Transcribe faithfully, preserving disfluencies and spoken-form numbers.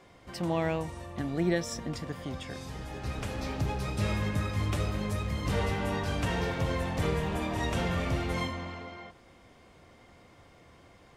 tomorrow and lead us into the future.